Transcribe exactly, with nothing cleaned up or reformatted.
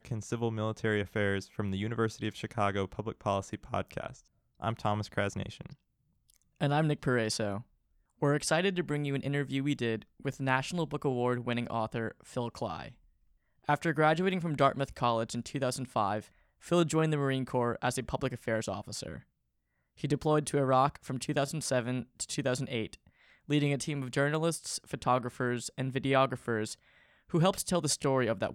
in Civil Military Affairs from the University of Chicago Public Policy Podcast. I'm Thomas Krasnation. And I'm Nick Pereso. We're excited to bring you an interview we did with National Book Award winning author Phil Cly. After graduating from Dartmouth College in two thousand five, Phil joined the Marine Corps as a public affairs officer. He deployed to Iraq from two thousand seven to two thousand eight, leading a team of journalists, photographers, and videographers who helped tell the story of that